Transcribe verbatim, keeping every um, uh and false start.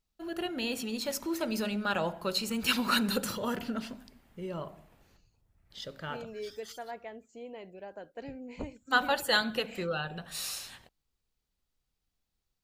Dopo tre mesi mi dice scusa, mi sono in Marocco, ci sentiamo quando torno. E io, scioccata. Quindi questa vacanzina è durata tre Ma mesi. forse anche più, guarda.